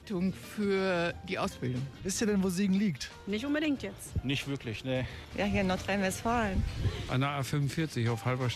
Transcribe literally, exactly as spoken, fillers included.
Für die Ausbildung. Wisst ihr denn, wo Siegen liegt? Nicht unbedingt jetzt. Nicht wirklich, ne. Ja, hier in Nordrhein-Westfalen. An der A fünfundvierzig auf halber